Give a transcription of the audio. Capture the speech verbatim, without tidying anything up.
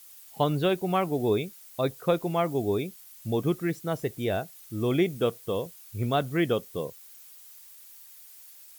Sanjay Kumar Gogoi, Akshay Kumar Gogoi, Madhutrishna Chetia, Lalit Dutta, Himadri Dutta